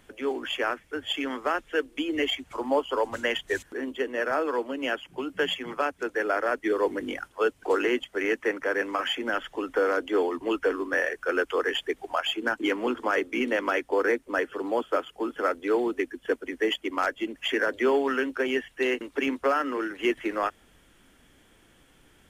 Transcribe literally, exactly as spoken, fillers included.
radioul și astăzi și învață bine și frumos românește. În general, românii ascultă și învață de la Radio România. Văd colegi, prieteni care în mașină ascultă radioul. Multă lume călătorește cu mașina. E mult mai bine, mai corect, mai frumos să asculți radioul decât să privești imagini și radioul încă este în prim planul vieții noastre.